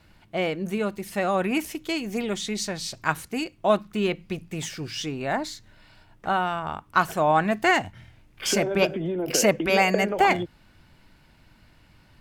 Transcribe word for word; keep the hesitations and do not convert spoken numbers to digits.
ε, διότι θεωρήθηκε η δήλωσή σας αυτή ότι επί της ουσίας α, αθωώνεται, ξεπλέ, ξεπλένεται.